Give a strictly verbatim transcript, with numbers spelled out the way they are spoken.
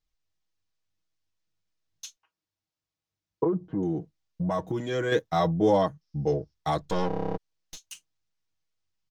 Otu gbakwunyere abụọ bụ atọ.